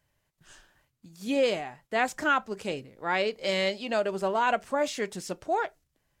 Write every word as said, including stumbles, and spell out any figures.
Yeah, that's complicated, right? And, you know, there was a lot of pressure to support